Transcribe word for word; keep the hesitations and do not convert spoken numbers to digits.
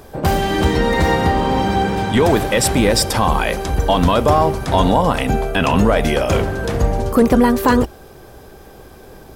You're with เอส บี เอส Thai on mobile, online and on radio. คุณกำลังฟัง